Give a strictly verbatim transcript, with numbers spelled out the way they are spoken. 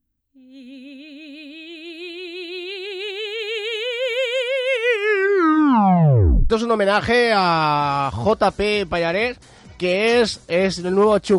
Esto es un homenaje a J P Pallarés, que es, es el nuevo Chuck